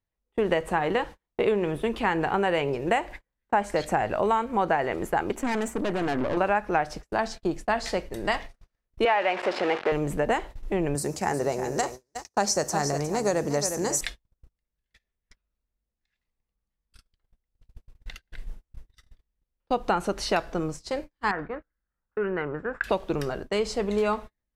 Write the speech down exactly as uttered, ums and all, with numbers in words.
tül detaylı ve ürünümüzün kendi ana renginde taş detaylı olan modellerimizden bir tanesi. Beden aralığı olarak large X L, iki X L şeklinde. Diğer renk seçeneklerimizde de ürünümüzün kendi renginde taş detaylarını yine görebilirsiniz. Toptan satış yaptığımız için her gün ürünlerimizin stok durumları değişebiliyor.